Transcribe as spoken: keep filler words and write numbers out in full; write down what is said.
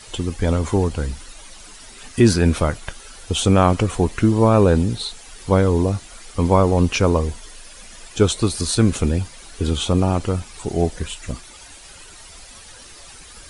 to the pianoforte, is in fact a sonata for two violins, viola and violoncello, just as the symphony is a sonata for orchestra.